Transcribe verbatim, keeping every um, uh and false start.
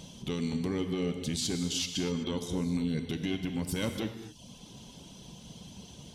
τον πρόεδρο της Ένωσης Ξηρών Δόχων, τον κύριο Τιμοθεάτο,